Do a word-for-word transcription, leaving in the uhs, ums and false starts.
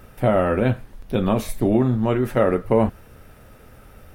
Fæle, denne stolen må du fæle på.